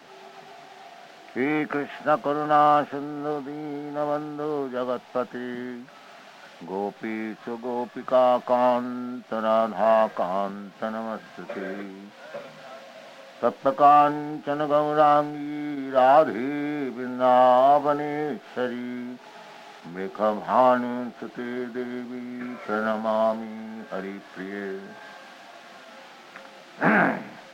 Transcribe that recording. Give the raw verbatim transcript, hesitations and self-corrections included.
श्री कृष्ण करुणा सिंधु दीनबंधु जगत्पते गोपीश गोपिका कांत राधा कांत नमस्ते तप्तकांचन गौरांगी राधे वृंदावनेश्वरी मेघभानुसुते देवी प्रणमामि हरिप्रिये।